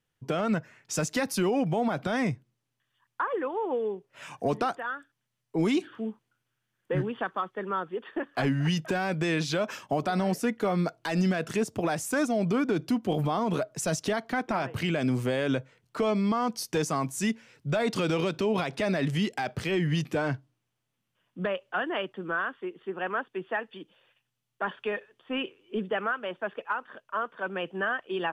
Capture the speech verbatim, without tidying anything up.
Saskia Thuot, bon matin. Allô? Autant... Oui? Fou. Ben oui, ça passe tellement vite. À huit ans déjà. On t'a annoncé comme animatrice pour la saison deux de Tout pour vendre. Saskia, quand t'as ouais. appris la nouvelle, comment tu t'es sentie d'être de retour à Canal Vie après huit ans? Ben honnêtement, c'est, c'est vraiment spécial. Puis parce que, tu sais, évidemment, ben c'est parce que entre, entre maintenant et la